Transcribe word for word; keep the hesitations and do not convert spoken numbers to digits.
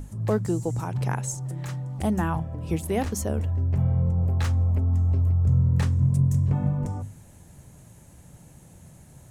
or Google Podcasts. And now, here's the episode.